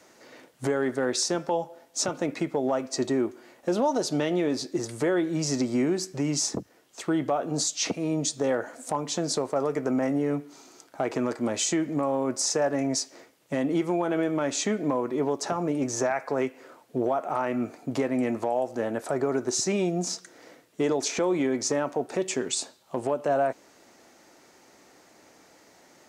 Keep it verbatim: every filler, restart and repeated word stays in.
Very, very simple, something people like to do. As well, this menu is, is very easy to use. These three buttons change their function. So if I look at the menu, I can look at my shoot mode, settings, and even when I'm in my shoot mode, it will tell me exactly what I'm getting involved in. If I go to the scenes, it'll show you example pictures of what that